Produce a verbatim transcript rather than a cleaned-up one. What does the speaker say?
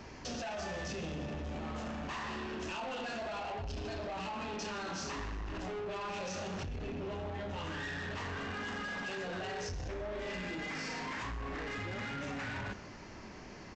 two thousand ten. I want to think about, I want you to think about how many times God has completely blown your mind in the last four years.